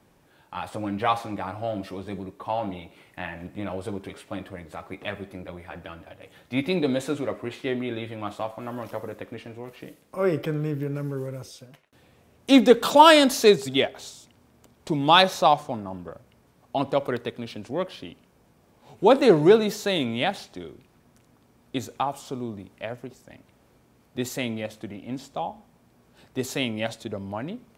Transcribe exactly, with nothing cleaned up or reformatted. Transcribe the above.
Uh, so when Jocelyn got home, she was able to call me, and you know, I was able to explain to her exactly everything that we had done that day. Do you think the missus would appreciate me leaving my cell phone number on top of the technician's worksheet? Oh, you can leave your number with us, sir. If the client says yes to my cell phone number on top of the technician's worksheet, what they're really saying yes to is absolutely everything. They're saying yes to the install. They're saying yes to the money.